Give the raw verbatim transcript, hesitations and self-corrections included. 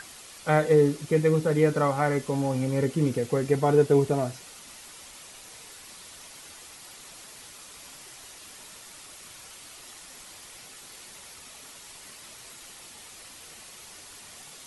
Ah, eh, ¿qué te gustaría trabajar eh, como ingeniero química? ¿Cuál- ¿Qué parte te gusta más?